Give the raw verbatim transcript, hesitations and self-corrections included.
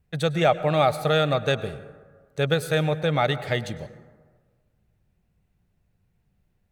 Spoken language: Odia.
ଯଦି ଆପଣ ଆଶ୍ରୟ ନ ଦେବେ, ତେବେ ସେ ମୋତେ ମାରି ଖାଇଯିବ ।